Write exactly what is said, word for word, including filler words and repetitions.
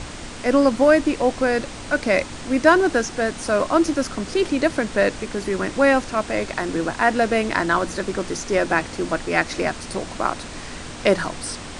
It'll avoid the awkward, okay, we're done with this bit, so onto this completely different bit because we went way off topic and we were ad-libbing and now it's difficult to steer back to what we actually have to talk about. It helps.